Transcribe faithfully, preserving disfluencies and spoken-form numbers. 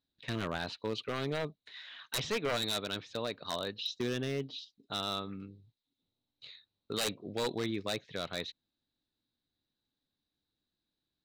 kind of rascals growing up. I say growing up, and I'm still like college student age. Um, like, what were you like throughout high school?